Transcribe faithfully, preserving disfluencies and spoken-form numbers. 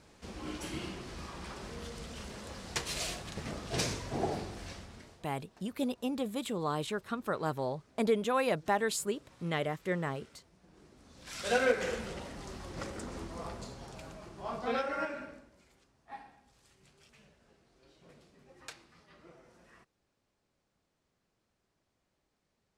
Bed, you can individualize your comfort level and enjoy a better sleep night after night.